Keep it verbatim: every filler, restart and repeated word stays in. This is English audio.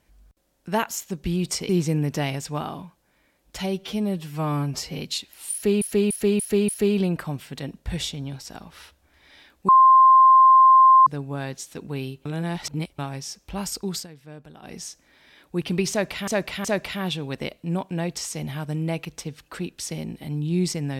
That's the beauty seizing the day as well. Taking advantage, fee, fee, fee, fee, feeling confident, pushing yourself. The words that we internalize, plus also verbalize. We can be so ca- so ca- so casual with it, not noticing how the negative creeps in and using those